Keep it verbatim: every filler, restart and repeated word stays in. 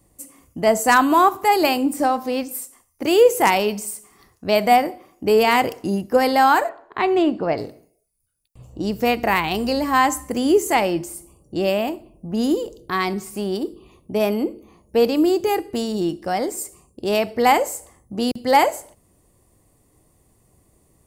the sum of the lengths of its three sides, whether they are equal or unequal. If a triangle has three sides, A, B and C, then perimeter P equals A plus B plus